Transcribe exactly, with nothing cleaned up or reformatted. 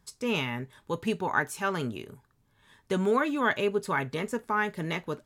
understand what people are telling you. The more you are able to identify and connect with